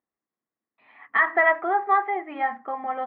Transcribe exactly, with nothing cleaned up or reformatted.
Hasta las cosas más sencillas como los